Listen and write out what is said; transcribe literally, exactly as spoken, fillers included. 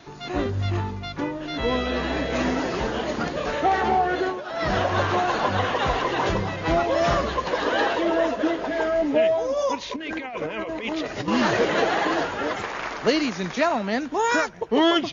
Let's sneak out and have a pizza. Ladies and gentlemen... What?